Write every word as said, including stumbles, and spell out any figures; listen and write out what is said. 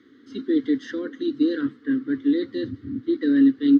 Dissipated shortly thereafter, but later redeveloping